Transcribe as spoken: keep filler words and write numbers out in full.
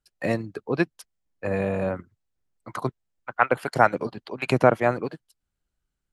اند اوديت. انت كنت عندك فكره عن الاوديت، قول لي كده تعرف ايه عن الاوديت؟